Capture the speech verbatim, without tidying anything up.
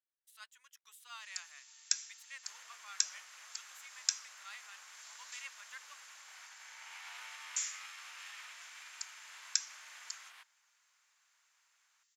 ਸੱਚਮੁੱਚ ਗੁੱਸਾ ਆ ਰਿਹਾ ਹੈ। ਪਿਛਲੇ ਦੋ ਅਪਾਰਟਮੈਂਟ ਜੋ ਤੁਸੀਂ ਮੈਨੂੰ ਦਿਖਾਏ ਹਨ ਉਹ ਮੇਰੇ ਬਜਟ ਤੋਂ